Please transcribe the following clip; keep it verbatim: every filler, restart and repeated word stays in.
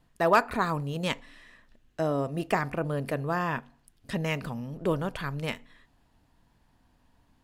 แต่ว่าคราวนี้เนี่ยมีการประเมินกันว่าคะแนนของโดนัลด์ทรัมป์เนี่ย